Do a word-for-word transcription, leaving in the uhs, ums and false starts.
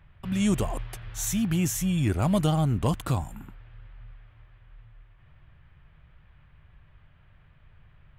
w dot c b c ramadan dot com